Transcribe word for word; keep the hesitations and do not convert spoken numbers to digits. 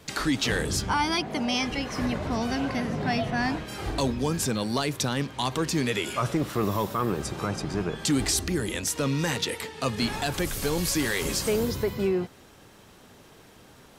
creatures. I like the mandrakes when you pull them because it's quite fun. A once-in-a-lifetime opportunity. I think for the whole family, it's a great exhibit. To experience the magic of the epic film series. Things that you